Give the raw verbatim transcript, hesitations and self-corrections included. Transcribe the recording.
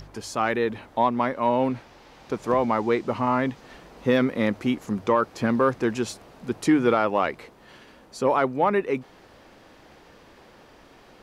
decided on my own to throw my weight behind him and Pete from Dark Timber. They're just the two that I like. So I wanted a